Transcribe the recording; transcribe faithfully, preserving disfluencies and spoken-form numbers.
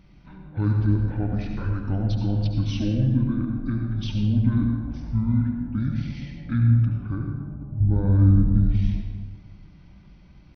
Heute habe ich eine ganz, ganz besondere Episode für dich im Gepäck, weil ich